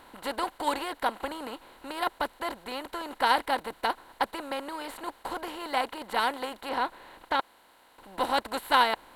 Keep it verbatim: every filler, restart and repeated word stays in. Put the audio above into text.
ਜਦੋਂ courier company ਨੇ ਮੇਰਾ ਪੱਤਰ ਦੇਣ ਤੋਂ ਇਨਕਾਰ ਕਰ ਦਿੱਤਾ ਅਤੇ ਮੈਨੂੰ ਇਸ ਨੂੰ ਖੁਦ ਹੀ ਲੈ ਕੇ ਜਾਣ ਲਈ ਕਿਹਾ ਤਾਂ ਬਹੁਤ ਗੁੱਸਾ ਆਇਆ।